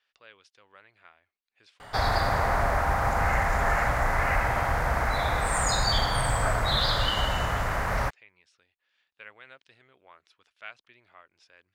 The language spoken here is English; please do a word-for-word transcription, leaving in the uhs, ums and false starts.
Play was still running high. His simultaneously. Then I went up to him at once with a fast-beating heart and said,